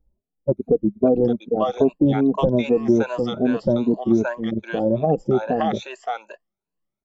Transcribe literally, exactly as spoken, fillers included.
Tabii tabii. Barın, Tabii yani barın, yani kokteylini sen kokteylini sen hazırlıyorsun, onu sen hazırlıyorsun, onu sen götürüyorsun vesaire. götürüyorsun Her şey vesaire. Her sende. şey sende.